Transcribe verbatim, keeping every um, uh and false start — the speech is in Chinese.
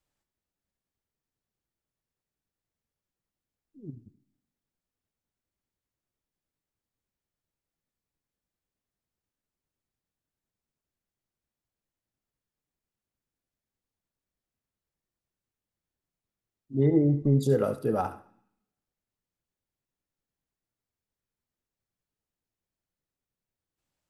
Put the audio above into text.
淋漓尽致了，对吧？